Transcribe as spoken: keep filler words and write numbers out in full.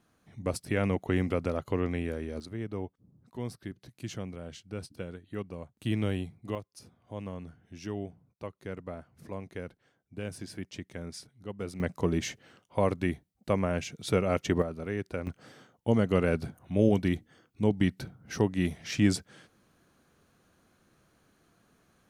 Bastiano Coimbra de la Coronilla y Azevedo, Conscript, Kis András, Dester, Joda, Kínai, Gatz, Hanan, Zsó, Takkerba, Flanker, Dancy Sweet Chickens, Gabez McCollish, Hardy, Tamás, Sir Archibald Réten, Omega Red, Módi, Nobit, Sogi, Siz,